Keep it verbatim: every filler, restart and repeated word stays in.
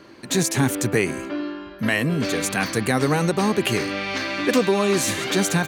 just have to be. Men just have to gather round the barbecue. Little boys just have